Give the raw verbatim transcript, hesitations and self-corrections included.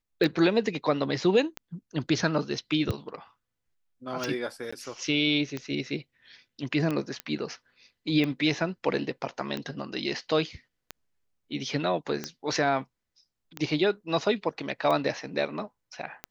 El problema es de que cuando me suben, empiezan los despidos, bro. No Así, me digas eso. Sí, sí, sí, sí. Empiezan los despidos. Y empiezan por el departamento en donde yo estoy. Y dije, no, pues, o sea, dije yo no soy porque me acaban de ascender, ¿no? O sea,